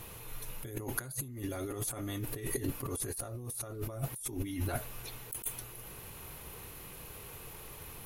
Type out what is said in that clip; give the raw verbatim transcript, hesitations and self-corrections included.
pero casi milagrosamente el procesado salva su vida.